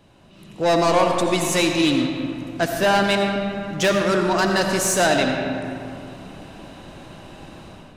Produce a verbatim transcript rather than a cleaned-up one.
ومررت بالزيدين. الثامن جمع المؤنث السالم.